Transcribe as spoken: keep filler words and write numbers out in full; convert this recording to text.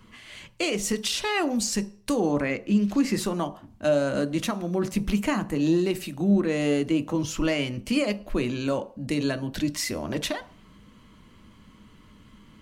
E se c'è un settore in cui si sono eh, diciamo moltiplicate le figure dei consulenti, è quello della nutrizione. C'è?